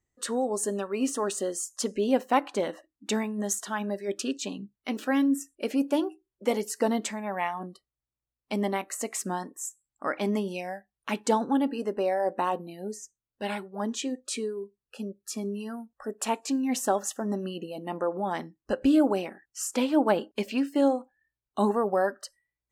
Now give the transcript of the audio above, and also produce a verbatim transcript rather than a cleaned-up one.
tools and the resources to be effective during this time of your teaching. And friends, if you think that it's going to turn around in the next six months or in the year, I don't want to be the bearer of bad news, but I want you to continue protecting yourselves from the media, number one, but be aware. Stay awake. If you feel overworked,